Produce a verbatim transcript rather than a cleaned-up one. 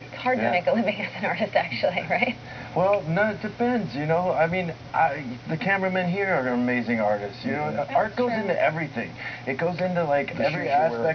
It's hard yeah. to make a living as an artist, actually, right? Well, no, it depends, you know. I mean, I, the cameramen here are amazing artists, you know. Mm-hmm. Art goes true. into everything. It goes into, like, the every aspect.